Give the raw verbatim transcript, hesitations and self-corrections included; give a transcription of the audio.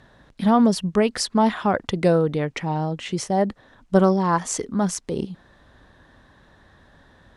"It almost breaks my heart to go, dear child," she said, "but alas, it must be."